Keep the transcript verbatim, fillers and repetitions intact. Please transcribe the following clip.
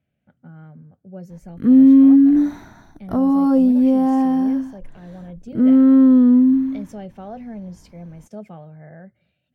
um, was a self-published mm. author. And I was oh, like, oh my gosh, yeah. are you serious? Like, I want to do that. Mm. And so I followed her on Instagram. I still follow her.